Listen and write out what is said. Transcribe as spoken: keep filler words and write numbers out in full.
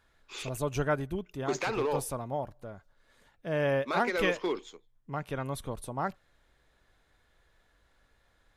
Se la sono giocati tutti, anche piuttosto alla morte. Eh, ma anche, anche l'anno scorso. Ma anche l'anno scorso, ma anche